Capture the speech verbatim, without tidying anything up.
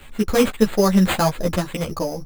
He placed before himself a definite goal.